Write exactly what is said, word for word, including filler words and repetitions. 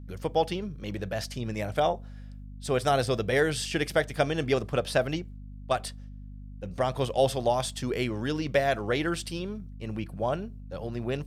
good football team, maybe the best team in the N F L. So it's not as though the Bears should expect to come in and be able to put up seventy, but the Broncos also lost to a really bad Raiders team in week one. The only win